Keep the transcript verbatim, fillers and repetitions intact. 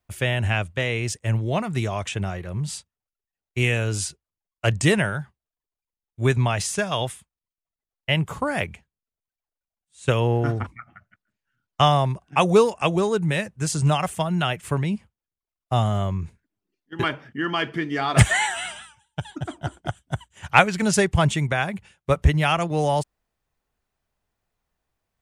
fan have bays, and one of the auction items is a dinner with myself and Craig. So um, I will I will admit this is not a fun night for me. Um, you're my you're my piñata. I was going to say punching bag, but piñata will also